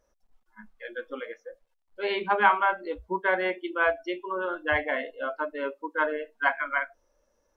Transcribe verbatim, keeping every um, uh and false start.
এটা চলে গেছে। তো এইভাবে আমরা ফুটারে কিংবা যে কোনো জায়গায় অর্থাৎ ফুটারে রাখার